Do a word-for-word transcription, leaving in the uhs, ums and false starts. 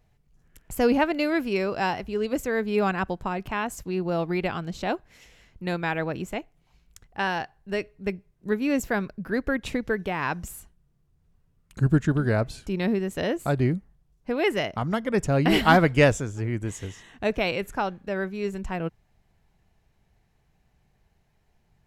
So we have a new review. Uh, if you leave us a review on Apple Podcasts, we will read it on the show, no matter what you say. Uh, the the review is from Grouper Trooper Gabs. Grouper Trooper Gabs. Do you know who this is? I do. Who is it? I'm not going to tell you. I have a guess as to who this is. Okay, it's called, the review is entitled